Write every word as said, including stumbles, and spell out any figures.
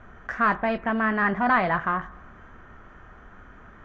ขาดไปประมาณนานเท่าไหร่ละคะ